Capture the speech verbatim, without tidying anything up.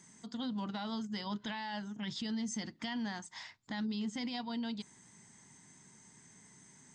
otros bordados de otras regiones cercanas. También sería bueno